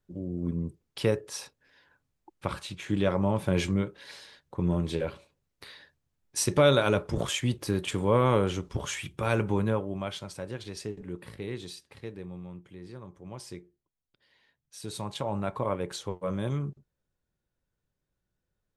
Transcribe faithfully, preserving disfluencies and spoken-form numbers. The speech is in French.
ou une quête particulièrement. Enfin, je me, comment dire? C'est pas à la poursuite, tu vois. Je poursuis pas le bonheur ou machin. C'est-à-dire que j'essaie de le créer, j'essaie de créer des moments de plaisir. Donc pour moi, c'est se sentir en accord avec soi-même